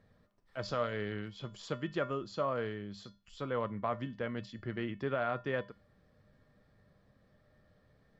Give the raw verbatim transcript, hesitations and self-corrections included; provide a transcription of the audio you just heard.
Altså, øh, så, så vidt jeg ved, så, øh, så, så laver den bare vild damage i PvE. Det der er, det er, at